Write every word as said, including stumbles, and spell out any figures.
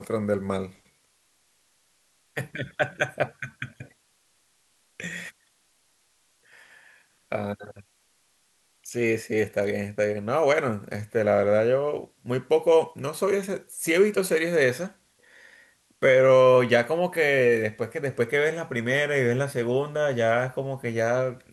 muestran del mal. Ah, sí, sí, está bien, está bien. No, bueno, este, la verdad yo muy poco, no soy ese, sí he visto series de esas, pero ya como que después que después que ves la primera y ves la segunda, ya es como que ya